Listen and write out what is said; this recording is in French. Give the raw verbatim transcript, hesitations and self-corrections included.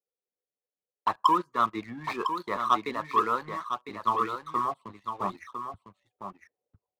À cause d'un déluge qui a frappé la Pologne, les enregistrements sont suspendus.